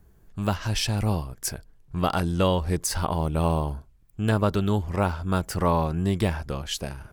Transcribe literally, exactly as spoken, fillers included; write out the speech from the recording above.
و حشرات و الله تعالی نود و نه رحمت را نگه داشته.